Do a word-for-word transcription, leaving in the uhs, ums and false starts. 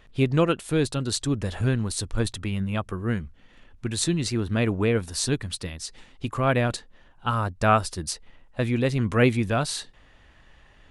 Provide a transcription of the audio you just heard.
He had not at first understood that Hearn was supposed to be in the upper room, but as soon as he was made aware of the circumstance, he cried out, "Ah, dastards, have you let him brave you thus?"